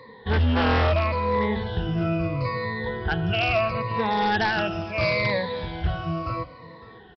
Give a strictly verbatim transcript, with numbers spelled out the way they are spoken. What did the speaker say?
I never thought I'd care.